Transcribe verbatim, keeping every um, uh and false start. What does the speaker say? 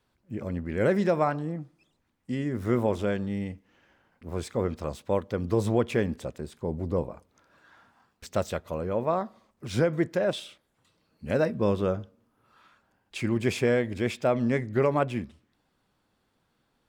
I oni byli rewidowani i wywożeni wojskowym transportem do Złocieńca, to jest koło Budowa, stacja kolejowa, żeby też, nie daj Boże, ci ludzie się gdzieś tam nie gromadzili.